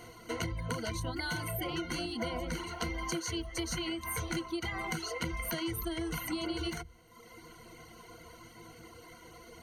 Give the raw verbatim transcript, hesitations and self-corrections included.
Ulaşana sevgiyle çeşit çeşit fikirler, sayısız yenilik.